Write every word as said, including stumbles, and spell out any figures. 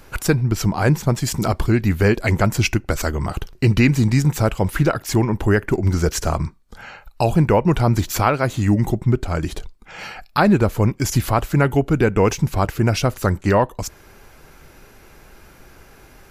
achtzehnten bis zum einundzwanzigsten April die Welt ein ganzes Stück besser gemacht, indem sie in diesem Zeitraum viele Aktionen und Projekte umgesetzt haben. Auch in Dortmund haben sich zahlreiche Jugendgruppen beteiligt. Eine davon ist die Pfadfindergruppe der Deutschen Pfadfinderschaft Sankt Georg aus